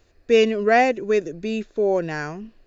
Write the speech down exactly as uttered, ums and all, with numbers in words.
been read with before now.